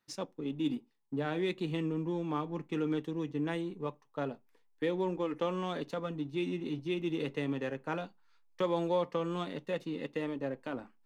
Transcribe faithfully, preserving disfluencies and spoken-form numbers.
sappo e ɗiɗi njaweki hendu ndu ma ɓur kilometre uji nayi waktu kala pewol ngol tolno e caɓanɗe jeeɗiɗi e jeeɗiɗi e temedere kala toɓo ngo tolno e tati e temedere kala